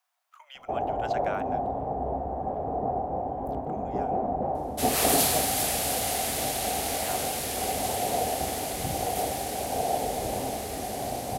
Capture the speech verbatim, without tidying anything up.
พรุ่งนี้เป็นวันหยุดราชการนะรู้หรือยัง